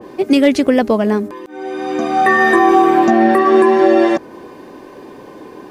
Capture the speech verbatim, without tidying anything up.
நிகழ்ச்சிக்குள்ள போகலாம்.